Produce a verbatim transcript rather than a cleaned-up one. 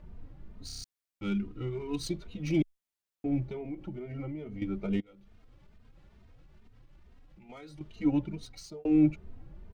Velho, eu, eu sinto que dinheiro é um tema muito grande na minha vida, tá ligado? Mais do que outros que são, tipo,